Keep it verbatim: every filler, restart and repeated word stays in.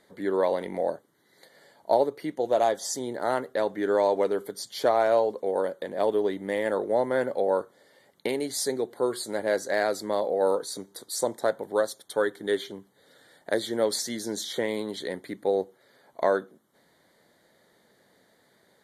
albuterol anymore. All the people that I've seen on albuterol, whether if it's a child or an elderly man or woman or any single person that has asthma or some some type of respiratory condition, as you know, seasons change and people are